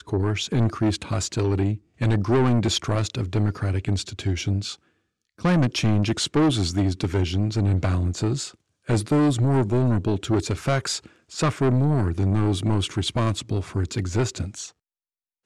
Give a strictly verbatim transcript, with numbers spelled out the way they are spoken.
discourse, increased hostility, and a growing distrust of democratic institutions. Climate change exposes these divisions and imbalances, as those more vulnerable to its effects suffer more than those most responsible for its existence.